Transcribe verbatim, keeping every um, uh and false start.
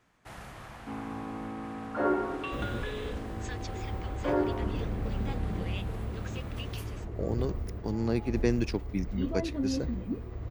Onu onunla ilgili benim de çok bilgim yok açıkçası.